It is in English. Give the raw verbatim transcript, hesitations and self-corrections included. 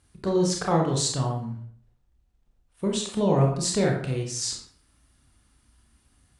Nicholas Cardlestone. First floor up the staircase.